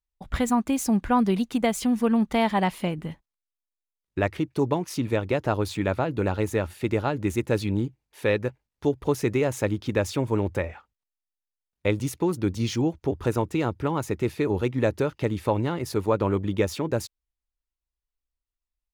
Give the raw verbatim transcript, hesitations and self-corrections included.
pour présenter son plan de liquidation volontaire à la Fed. La crypto-banque Silvergate a reçu l'aval de la Réserve fédérale des États-Unis, Fed, pour procéder à sa liquidation volontaire. Elle dispose de dix jours pour présenter un plan à cet effet au régulateur californien et se voit dans l'obligation d'assurer